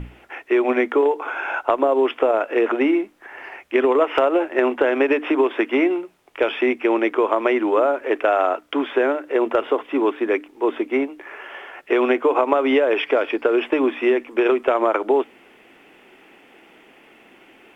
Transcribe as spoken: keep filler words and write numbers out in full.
eguneko hamabosta erdi, gero Lazal, eunta emeretzi bozekin, Kasik euneko hamairua, eta Tuzen, eunta sortzi bozekin, euneko hamabia eskaz, eta beste guziek berroita hamar boz.